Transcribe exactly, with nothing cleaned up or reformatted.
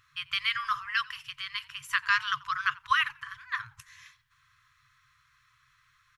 eh, tener unos bloques que tenés que sacarlos por unas puertas. Una...